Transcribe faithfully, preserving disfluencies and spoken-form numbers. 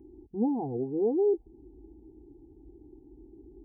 No, really?